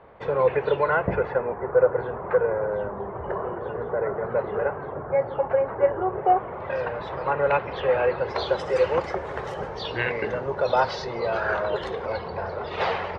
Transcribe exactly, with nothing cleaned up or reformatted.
Sono Pietro Bonaccio, siamo qui per rappresentare Gamba Libera. Gli altri componenti del gruppo? Eh, sono Manuel Apice alle tastiere e voci e Gianluca Bassi alla chitarra.